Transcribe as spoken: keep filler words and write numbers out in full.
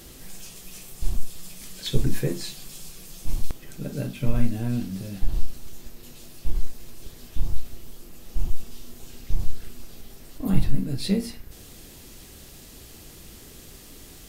Let's hope it fits. Let that dry now, and uh, right, I think that's it.